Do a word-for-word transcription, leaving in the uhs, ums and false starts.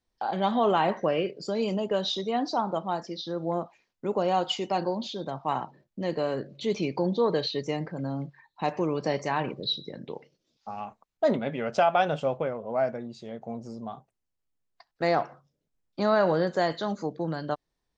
呃，然后来回，所以那个时间上的话，其实我如果要去办公室的话，那个具体工作的时间可能还不如在家里的时间多。啊，那你们比如加班的时候会有额外的一些工资吗？没有，因为我是在政府部门的，